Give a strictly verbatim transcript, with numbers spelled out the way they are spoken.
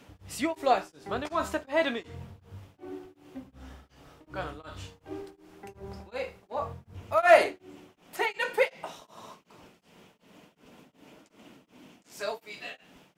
It's your flyers, man. They're one step ahead of me. I'm going on lunch. Wait, what? Oi! Take the pic! Oh, selfie there.